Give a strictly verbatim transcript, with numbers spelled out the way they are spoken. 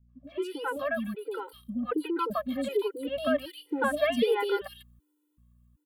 ପାଗଳ ଗୁଡ଼ିକ ଗୋଟିକ ପଛରେ ଗୋଟିଏ କରି ସଜାଇ ଦିଆଗଲା।